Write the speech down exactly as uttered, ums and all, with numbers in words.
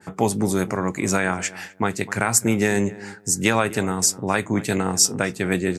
Pozbudzuje prorok Izajáš. Majte krásny deň, zdieľajte nás, lajkujte nás, dajte vedieť